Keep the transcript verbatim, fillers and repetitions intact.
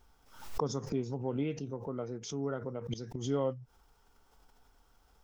constructivismo político, con la censura, con la persecución.